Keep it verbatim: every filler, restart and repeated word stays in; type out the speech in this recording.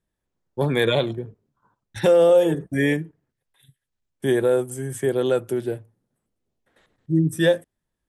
Poner algo. Ay, sí. Sí, era, sí, sí era la tuya. Ciencia